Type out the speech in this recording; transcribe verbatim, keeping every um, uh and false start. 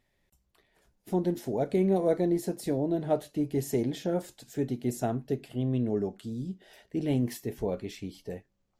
Von den Vorgängerorganisationen hat die Gesellschaft für die gesamte Kriminologie die längste Vorgeschichte.